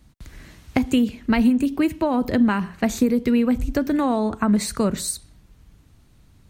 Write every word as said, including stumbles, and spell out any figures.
Ydy, mae hi'n digwydd bod yma, felly rydw i wedi dod yn ôl am y sgwrs.